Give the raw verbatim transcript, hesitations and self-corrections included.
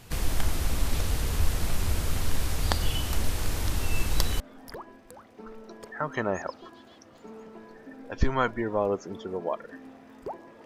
How can I help? I threw my beer bottles into the water.